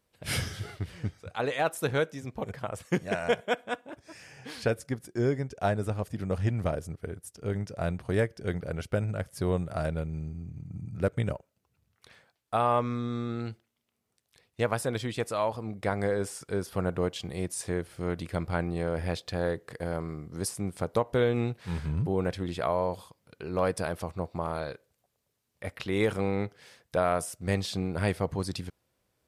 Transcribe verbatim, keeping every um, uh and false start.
Alle Ärzte, hört diesen Podcast. Ja. Schatz, gibt's irgendeine Sache, auf die du noch hinweisen willst? Irgendein Projekt, irgendeine Spendenaktion, einen Let me know. Ähm, ja, was ja natürlich jetzt auch im Gange ist, ist von der Deutschen AIDS-Hilfe die Kampagne Hashtag ähm, Wissen verdoppeln, mhm. wo natürlich auch Leute einfach nochmal erklären, dass Menschen H I V-positive